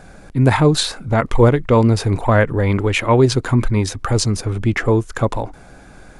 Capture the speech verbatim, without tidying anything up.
In the house, that poetic dullness and quiet reigned which always accompanies the presence of a betrothed couple.